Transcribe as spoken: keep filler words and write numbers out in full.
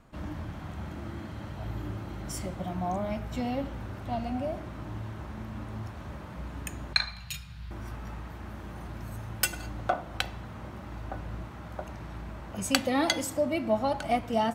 इसके ऊपर हम और एक जो है डालेंगे। इसी तरह इसको भी बहुत एहतियात